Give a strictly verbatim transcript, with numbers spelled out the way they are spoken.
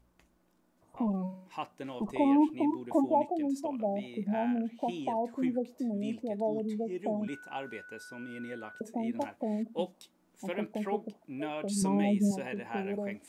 Ja, hatten av till er, ni borde få nyckeln till staden. Det är helt sjukt vilket otroligt arbete som är nedlagt i den här. Och för en proggnörd som mig så är det här en skänk